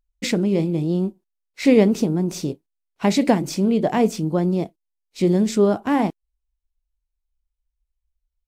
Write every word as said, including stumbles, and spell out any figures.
什么原因？是人品问题，还是感情里的爱情观念？只能说爱。